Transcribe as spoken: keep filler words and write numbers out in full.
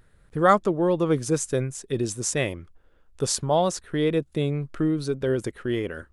Throughout the world of existence, it is the same. The smallest created thing proves that there is a creator.